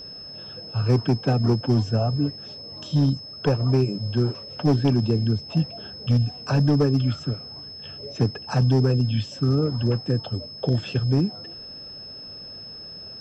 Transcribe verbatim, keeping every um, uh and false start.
répétable, opposable, qui permet de poser le diagnostic d'une anomalie du sein. Cette anomalie du sein doit être confirmée